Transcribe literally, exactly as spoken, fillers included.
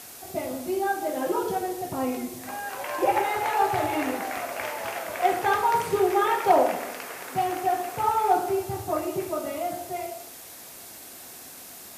Perdidas de la lucha en este país. Y en eso lo tenemos. Estamos sumando desde todos los tintes políticos de este